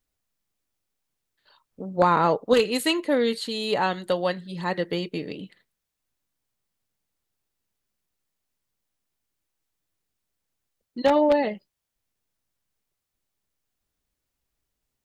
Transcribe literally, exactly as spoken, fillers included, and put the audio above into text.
Wow. Wait, isn't Karuchi um the one he had a baby with? No way.